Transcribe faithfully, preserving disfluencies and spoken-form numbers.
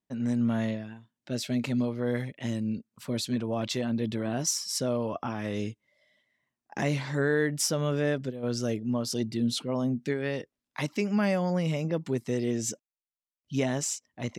and then my, uh, best friend came over and forced me to watch it under duress, so I I heard some of it, but it was, like, mostly doom scrolling through it. I think my only hang up with it is, yes, I think